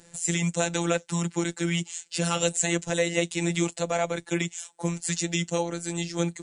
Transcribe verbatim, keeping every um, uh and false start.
سلیم په دولت تور پورې کوي چې هغه څه یې په لیلیه کې نه دي ورته برابر کړي، کوم څه چې دوی په ورځني ژوند کې